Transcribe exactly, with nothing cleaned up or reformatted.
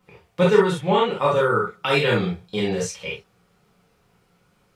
But there was one other item in this case.